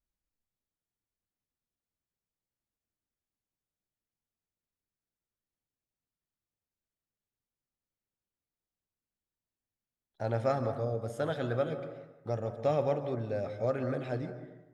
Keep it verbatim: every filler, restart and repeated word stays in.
انا فاهمك اه، بس انا خلي بالك جربتها برضو الحوار المنحة دي،